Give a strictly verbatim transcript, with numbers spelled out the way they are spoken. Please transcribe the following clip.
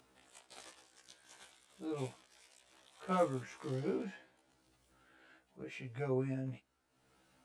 little cover screws, which should go in